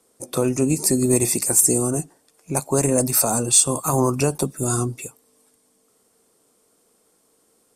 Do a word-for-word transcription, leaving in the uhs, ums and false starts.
Rispetto al giudizio di verificazione, la querela di falso ha un oggetto più ampio.